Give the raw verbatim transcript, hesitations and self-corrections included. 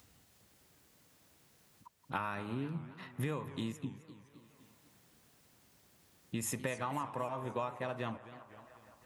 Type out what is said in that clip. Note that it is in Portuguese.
Aí, viu? E, e se pegar uma prova igual aquela de